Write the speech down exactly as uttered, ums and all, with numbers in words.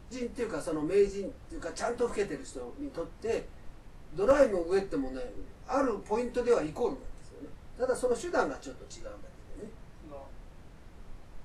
人っていうかその名人っていうかちゃんと老けてる人にとってドライの上ってもねあるポイントではイコールなんですよね。ただその手段がちょっと違うんだけどね。